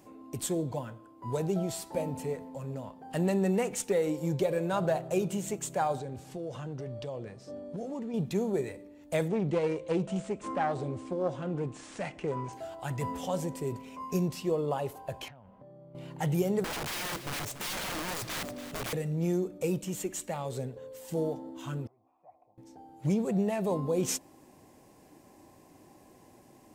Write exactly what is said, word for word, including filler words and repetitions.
it's all gone, whether you spent it or not. And then the next day you get another eighty-six thousand four hundred dollars. What would we do with it? Every day, eighty-six thousand four hundred seconds are deposited into your life account. At the end of the day, you get a new eighty-six thousand four hundred seconds. We would never waste